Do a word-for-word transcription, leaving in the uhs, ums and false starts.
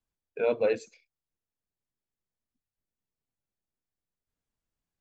يلا اسأل.